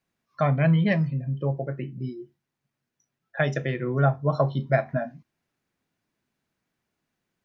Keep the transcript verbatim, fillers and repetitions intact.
ก่อนหน้านี้ยังเห็นทำตัวปกติดีใครจะไปรู้ล่ะว่าเขาคิดแบบนั้น